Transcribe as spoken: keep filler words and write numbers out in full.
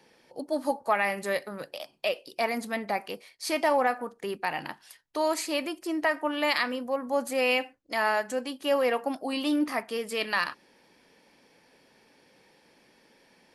উপভোগ করা, এনজয় অ্যারেঞ্জমেন্টটাকে, সেটা ওরা করতেই পারে না। তো সেদিক চিন্তা করলে আমি বলবো যে আহ, যদি কেউ এরকম উইলিং থাকে যে না